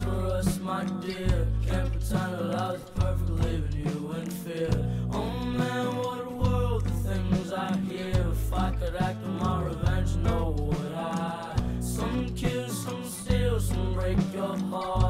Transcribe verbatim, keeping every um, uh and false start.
For us, my dear, can't pretend that I was perfect, leaving you in fear. Oh man, what a world, the things I hear. If I could act on my revenge, no would I. Some kill, some steal, some break your heart.